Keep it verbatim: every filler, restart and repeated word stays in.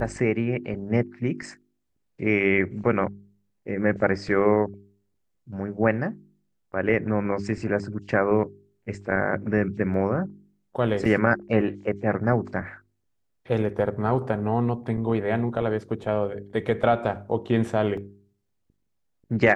esta serie en Netflix. Eh, bueno, eh, me pareció muy buena, ¿vale? No, no sé si la has escuchado, está de, de moda. ¿Cuál Se es? llama El Eternauta. El Eternauta. No, no tengo idea, nunca la había escuchado. ¿De, de qué trata o quién sale? Ya.